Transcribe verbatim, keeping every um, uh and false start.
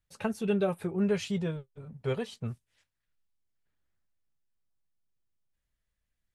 Was kannst du denn da für Unterschiede berichten?